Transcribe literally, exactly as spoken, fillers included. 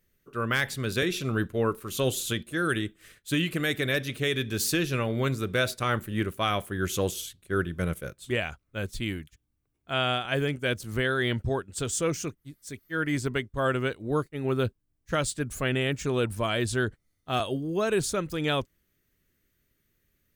or a maximization report for Social Security so you can make an educated decision on when's the best time for you to file for your Social Security benefits. Yeah, that's huge. Uh, I think that's very important. So Social Security is a big part of it, working with a trusted financial advisor. Uh, what is something else